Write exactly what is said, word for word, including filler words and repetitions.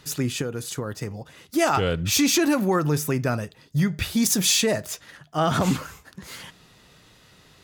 showed us to our table. Yeah, Good. She should have wordlessly done it. You piece of shit. Um,